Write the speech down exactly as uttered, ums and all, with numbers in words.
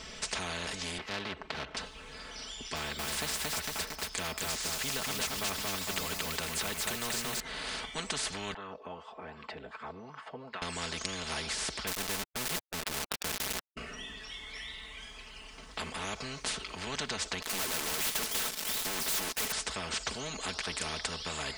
je erlebt hat. Beim Fest gab es viele Ansprachen bedeutender Zeitgenossen und es wurde auch ein Telegramm vom damaligen Reichspräsidenten. Am Abend wurde das Denkmal erleuchtet, wozu extra Stromaggregate bereit